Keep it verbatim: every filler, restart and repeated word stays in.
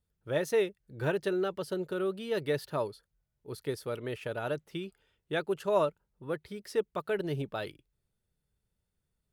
वैसे, घर चलना पसंद करोगी या गेस्ट हाउस, उसके स्वर में शरारत थी, या कुछ और, वह ठीक से पकड़ नहीं पाई